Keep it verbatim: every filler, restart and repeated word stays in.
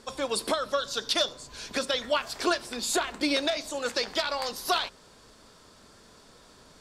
if it was perverts or killers, because they watched clips and shot D N A soon as they got on site.